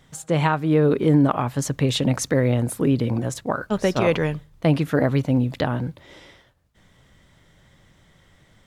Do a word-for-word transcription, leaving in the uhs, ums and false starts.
to have you in the Office of Patient Experience leading this work. Oh, thank so, you, Adrienne. Thank you for everything you've done.